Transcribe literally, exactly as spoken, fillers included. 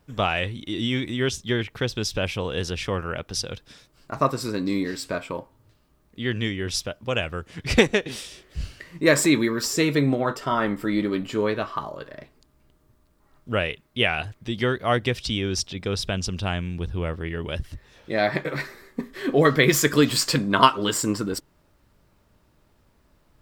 Bye. You your your Christmas special is a shorter episode. I thought this was a New Year's special. Your New Year's spe- whatever. Yeah, see, we were saving more time for you to enjoy the holiday. Right. Yeah. The, your our gift to you is to go spend some time with whoever you're with. Yeah. Or basically just to not listen to this